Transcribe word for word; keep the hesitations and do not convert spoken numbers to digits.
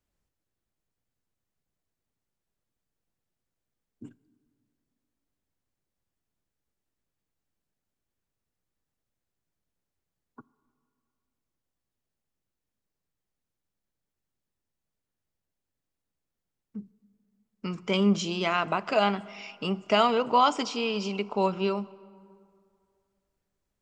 Entendi. Ah, bacana. Então, eu gosto de, de licor, viu?